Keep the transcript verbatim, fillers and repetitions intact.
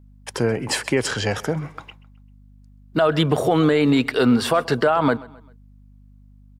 heeft uh, iets verkeerds gezegd, hè? Nou, die begon, meen ik, een zwarte dame